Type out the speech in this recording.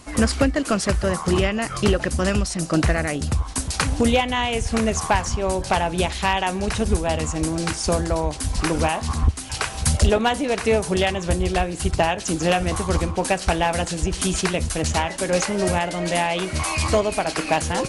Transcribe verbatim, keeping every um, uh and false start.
Nos cuenta el concepto de Juliana y lo que podemos encontrar ahí. Juliana es un espacio para viajar a muchos lugares en un solo lugar. Lo más divertido de Juliana es venirla a visitar, sinceramente, porque en pocas palabras es difícil expresar, pero es un lugar donde hay todo para tu casa.